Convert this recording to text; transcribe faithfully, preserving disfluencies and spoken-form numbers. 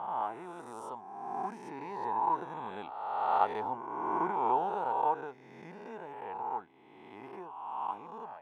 ആകെ ഒരു ദിവസം ഒരു ചെറിയ ചെറുപ്പത്തിന് മുന്നിൽ അദ്ദേഹം ഒരു ലോക റെക്കോർഡ് ഇന്ത്യയിലായി കേട്ടപ്പോൾ എനിക്ക് അത്ഭുതമായി.